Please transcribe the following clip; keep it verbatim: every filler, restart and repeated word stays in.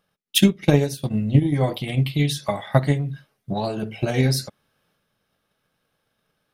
Two players for the New York Yankees are hugging while the players